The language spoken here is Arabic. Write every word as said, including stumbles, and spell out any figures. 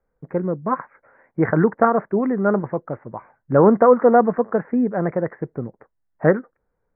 كلمة بحر يخلوك تعرف تقول ان انا بفكر في بحر. لو انت قلت لا بفكر فيه يبقى انا كده كسبت نقطة. حلو.